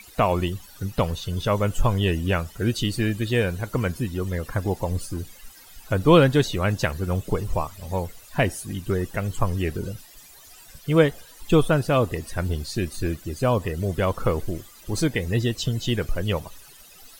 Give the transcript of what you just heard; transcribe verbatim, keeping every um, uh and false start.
道理，很懂行销跟创业一样，可是其实这些人他根本自己就没有开过公司。很多人就喜欢讲这种鬼话，然后害死一堆刚创业的人。因为就算是要给产品试吃，也是要给目标客户，不是给那些亲戚的朋友嘛。